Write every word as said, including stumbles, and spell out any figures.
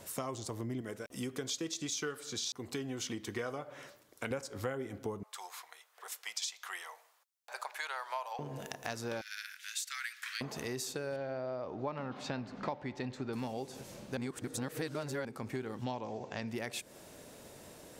thousandths of a millimeter. You can stitch these surfaces continuously together, and that's a very important tool for me with P T C Creo. The computer model as a starting point is uh, one hundred percent copied into the mold. Then you fit the computer model and the actual